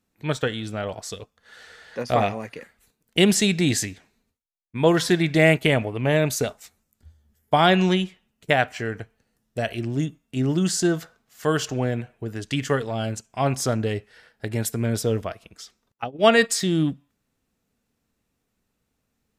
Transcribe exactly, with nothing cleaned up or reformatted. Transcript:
I'm gonna start using that also. That's why uh, I like it. M C D C, Motor City Dan Campbell, the man himself, finally captured that elu- elusive first win with his Detroit Lions on Sunday against the Minnesota Vikings. I wanted to